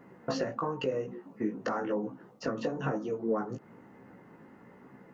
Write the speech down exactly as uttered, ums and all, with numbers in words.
石崗嘅元大路就真係要搵